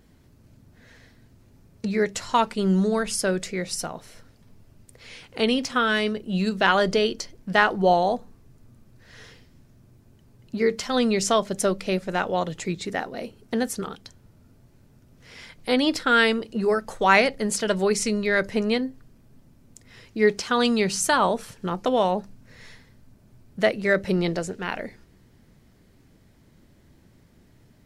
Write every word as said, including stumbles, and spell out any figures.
you're talking more so to yourself. Anytime you validate that wall, you're telling yourself it's okay for that wall to treat you that way, and it's not. Anytime you're quiet instead of voicing your opinion, you're telling yourself, not the wall, that your opinion doesn't matter.